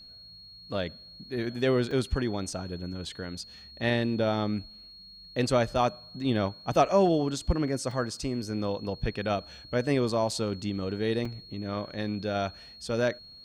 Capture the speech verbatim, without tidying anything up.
like it, there was it was pretty one-sided in those scrims, and um, and so I thought you know I thought oh well we'll just put them against the hardest teams and they'll they'll pick it up, but I think it was also demotivating, you know, and uh, so that